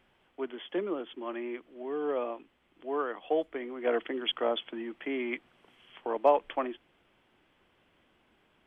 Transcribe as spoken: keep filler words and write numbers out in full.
with the stimulus money, we're uh, we're hoping, we got our fingers crossed for the U P for about twenty.